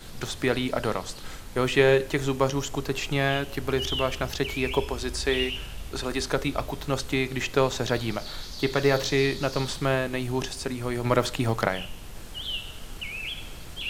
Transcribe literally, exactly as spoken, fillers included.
dospělý a dorost. Jo, že těch zubařů skutečně ti byli třeba až na třetí jako pozici z hlediska té akutnosti, když to seřadíme. Ti pediatři, na tom jsme nejhůř z celého Jihomoravského kraje.